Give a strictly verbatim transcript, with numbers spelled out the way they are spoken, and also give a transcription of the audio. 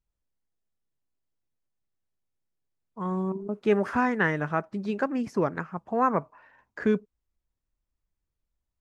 อ๋อเกมค่ายไหนเหรอครับจริงๆก็มีส่วนนะครับเพราะว่าแบบคือ